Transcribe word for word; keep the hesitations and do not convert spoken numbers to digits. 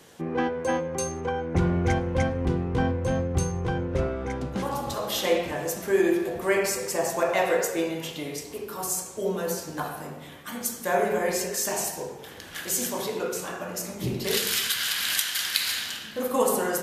Top Shaker has proved a great success wherever it's been introduced. It costs almost nothing and it's very, very successful. This is what it looks like when it's completed. But of course there is